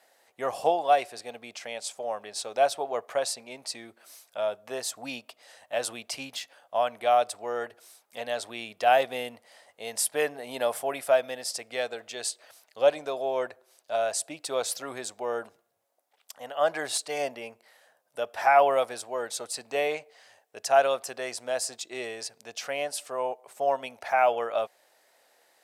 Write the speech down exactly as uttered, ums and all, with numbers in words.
Your whole life is going to be transformed. And so that's what we're pressing into uh, this week as we teach on God's Word and as we dive in and spend, you know, forty-five minutes together just letting the Lord uh, speak to us through His Word and understanding the power of His Word. So today, the title of today's message is The Transforming Power of